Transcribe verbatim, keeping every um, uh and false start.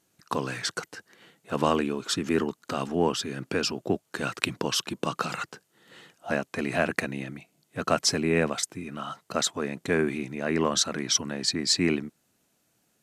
pikkoleiskat ja valjuiksi viruttaa vuosien pesu kukkeatkin poskipakarat, ajatteli Härkäniemi ja katseli Eevastiinaa kasvojen köyhiin ja ilonsa riisuneisiin silmiin.